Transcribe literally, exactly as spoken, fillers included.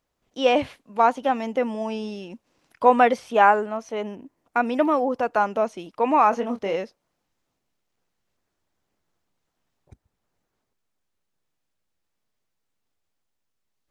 y es básicamente muy comercial, no sé, a mí no me gusta tanto así. ¿Cómo hacen ustedes?